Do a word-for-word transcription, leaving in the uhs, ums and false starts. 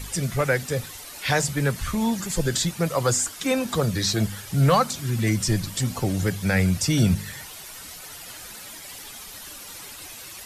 product has been approved for the treatment of a skin condition not related to COVID nineteen.